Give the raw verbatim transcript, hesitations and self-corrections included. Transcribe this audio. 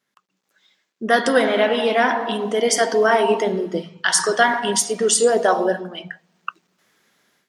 Datuen erabilera interesatua egiten dute, askotan instituzio eta gobernuek.